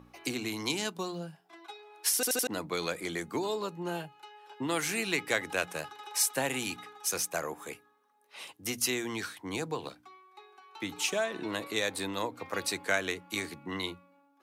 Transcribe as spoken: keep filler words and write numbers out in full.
или не было, сытно было или голодно, но жили когда-то старик со старухой. Детей у них не было. Печально и одиноко протекали их дни.